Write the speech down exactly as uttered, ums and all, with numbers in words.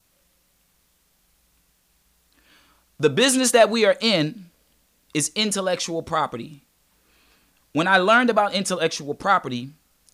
The business that we are in is intellectual property. When I learned about intellectual property,